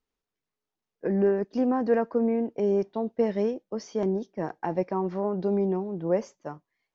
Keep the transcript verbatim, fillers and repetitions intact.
Le climat de la commune est tempéré océanique avec un vent dominant d'ouest,